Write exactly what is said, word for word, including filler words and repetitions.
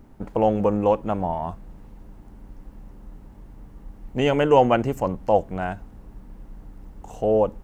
ปลงบนรถนะหมอนี่ยังไม่รวมวันที่ฝนตกนะโคตร